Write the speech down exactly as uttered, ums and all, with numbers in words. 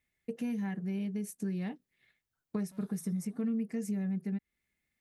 que dejar de, de estudiar, pues por cuestiones económicas y obviamente